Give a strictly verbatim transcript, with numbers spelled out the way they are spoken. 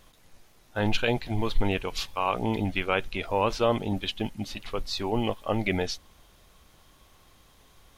Einschränkend muss man jedoch fragen, inwieweit Gehorsam in bestimmten Situationen noch angemessen ist.